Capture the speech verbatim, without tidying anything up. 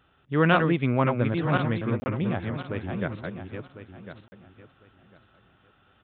You are not leaving one of them at home to make room for me, I asked Lady Gus.